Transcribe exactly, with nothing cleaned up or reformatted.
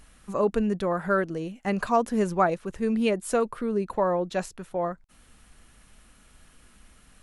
opened the door hurriedly and called to his wife with whom he had so cruelly quarrelled just before.